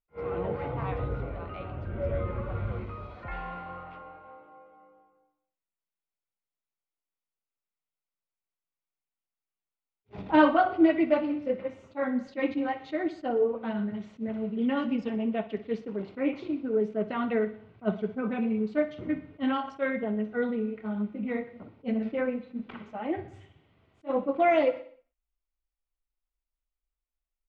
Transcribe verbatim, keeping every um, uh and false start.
Uh, welcome everybody to this term's Strachey lecture. So um, as many of you know, these are named after Christopher Strachey, who is the founder of the Programming Research Group in Oxford and an early um, figure in the theory of computer science. So before I